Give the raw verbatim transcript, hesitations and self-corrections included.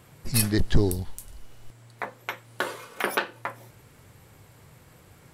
in the tool.